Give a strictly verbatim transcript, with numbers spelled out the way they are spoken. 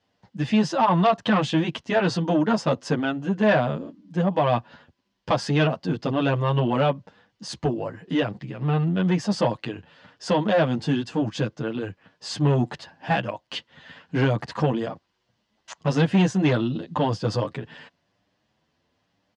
Det finns annat kanske viktigare som borde ha satt sig, men det, det, det har bara passerat utan att lämna några spår egentligen. Men, men vissa saker som äventyret fortsätter eller smoked haddock, rökt kolja. Alltså det finns en del konstiga saker.